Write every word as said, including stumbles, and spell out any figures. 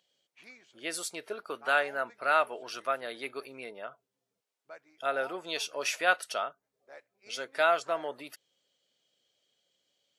Jezus nie tylko daje nam prawo używania Jego imienia, ale również oświadcza, że każda modlitwa